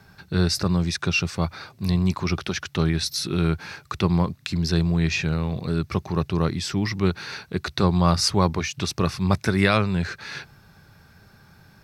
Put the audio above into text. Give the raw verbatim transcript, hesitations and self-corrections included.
stanowiska szefa N I K-u, że ktoś, kto jest, kto ma, kim zajmuje się prokuratura i służby, kto ma słabość do spraw materialnych,